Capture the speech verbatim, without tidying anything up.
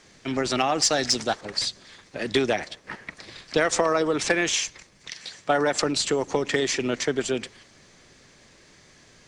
Members on all sides of the House uh, do that. Therefore, I will finish by reference to a quotation attributed